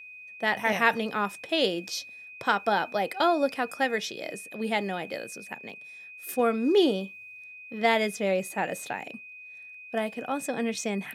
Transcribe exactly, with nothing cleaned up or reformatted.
that are yeah. happening off page pop up. Like, oh, look how clever she is. We had no idea this was happening. For me, that is very satisfying. But I could also understand